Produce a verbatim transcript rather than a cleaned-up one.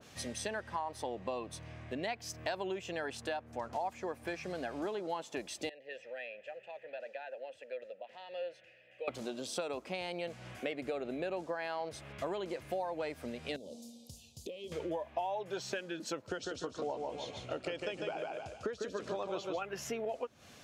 Some center console boats, the next evolutionary step for an offshore fisherman that really wants to extend his range. I'm talking about a guy that wants to go to the Bahamas, go to the DeSoto Canyon, maybe go to the middle grounds, or really get far away from the inlet. Dave, we're all descendants of Christopher, Christopher Columbus. Columbus. Okay, okay, think, think about, about it. it. Christopher, Christopher Columbus, Columbus wanted to see what was